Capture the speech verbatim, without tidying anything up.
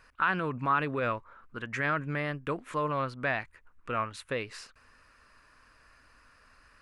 I knowed mighty well that a drowned man don't float on his back, but on his face.